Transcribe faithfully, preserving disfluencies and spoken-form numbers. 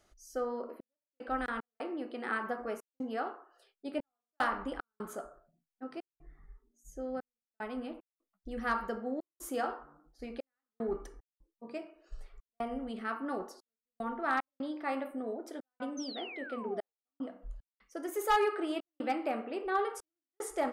So if you click on underline, you can add the question here. You can also add the answer. Okay. So I'm adding it. You have the booths here. So you can add booth. Okay. Then we have notes. If you want to add any kind of notes regarding the event, you can do that here. So this is how you create an event template. Now let's use this template